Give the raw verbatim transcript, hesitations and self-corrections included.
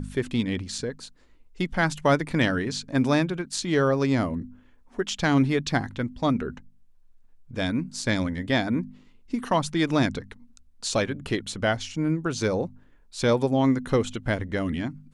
fifteen eighty-six, he passed by the Canaries and landed at Sierra Leone, which town he attacked and plundered. Then, sailing again, he crossed the Atlantic, sighted Cape Sebastian in Brazil, sailed along the coast of Patagonia,